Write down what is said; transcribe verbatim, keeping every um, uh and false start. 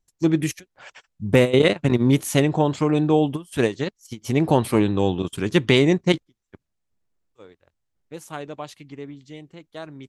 bir düşün. B'ye hani mid senin kontrolünde olduğu sürece, C T'nin kontrolünde olduğu sürece B'nin tek öyle. Ve side'a başka girebileceğin tek yer mid.